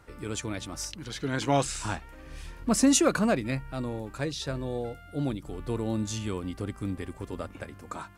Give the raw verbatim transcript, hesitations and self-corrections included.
よろしくお願いします。よろしくお願いします。はい。まあ、先週はかなりねあの会社の主にこうドローン事業に取り組んでいることだったりとか、